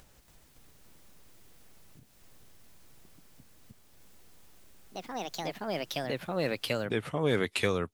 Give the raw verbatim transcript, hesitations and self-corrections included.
They probably have a killer. They probably have a killer. They probably have a killer. They probably have a killer